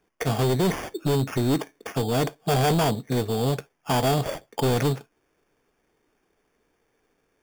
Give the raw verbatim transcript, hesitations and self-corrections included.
Cyhoeddus un pryd clywed ohonom ei fod aros gwyrdd.